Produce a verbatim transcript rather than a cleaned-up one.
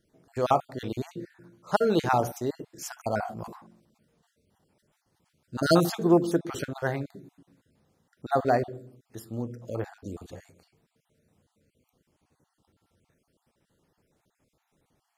जो आपके लिए हर लिहाज से सकारात्मक हो। मानसिक रूप से प्रसन्न रहेंगे, लव लाइफ स्मूथ और हेल्दी हो जाएगी।